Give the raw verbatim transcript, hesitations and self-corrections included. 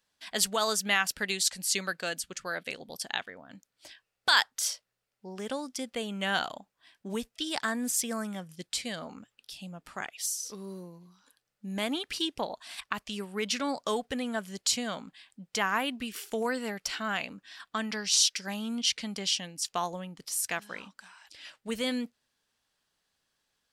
as well as mass-produced consumer goods which were available to everyone. But little did they know, with the unsealing of the tomb came a price. Ooh. Many people at the original opening of the tomb died before their time under strange conditions following the discovery. Oh, God. Within